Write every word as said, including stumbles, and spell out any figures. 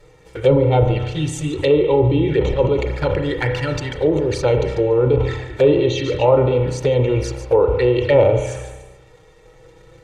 Then we have the P C A O B, the Public Company Accounting Oversight Board. They issue auditing standards for A S.